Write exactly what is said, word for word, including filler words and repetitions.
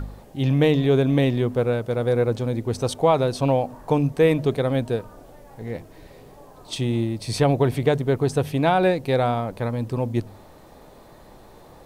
il meglio del meglio per, per avere ragione di questa squadra. Sono contento chiaramente perché ci, ci siamo qualificati per questa finale, che era chiaramente un obiettivo.